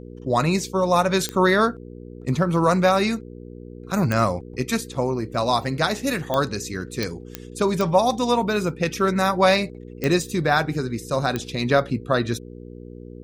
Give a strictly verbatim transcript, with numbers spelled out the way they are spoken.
twenties for a lot of his career in terms of run value. I don't know. It just totally fell off. And guys hit it hard this year too. So he's evolved a little bit as a pitcher in that way. It is too bad because if he still had his changeup, he'd probably just